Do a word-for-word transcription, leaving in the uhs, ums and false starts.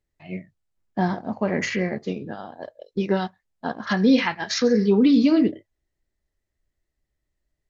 人，呃，或者是这个一个呃很厉害的说着流利英语的人。